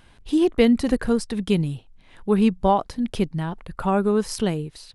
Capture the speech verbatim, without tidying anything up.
He had been to the coast of Guinea, where he bought and kidnapped a cargo of slaves.